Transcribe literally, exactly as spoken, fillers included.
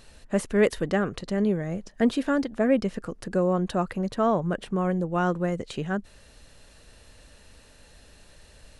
Her spirits were damped at any rate, and she found it very difficult to go on talking at all, much more in the wild way that she had.